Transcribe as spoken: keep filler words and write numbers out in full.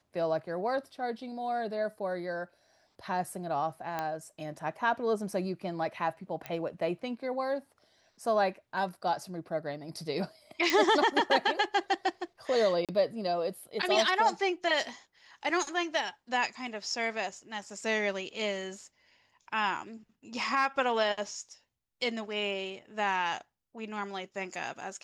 feel like you're worth charging more. Therefore, you're passing it off as anti-capitalism so you can like have people pay what they think you're worth. So like I've got some reprogramming to do. Clearly, but you know, it's it's I mean, also... I don't think that I don't think that that kind of service necessarily is um capitalist in the way that we normally think of as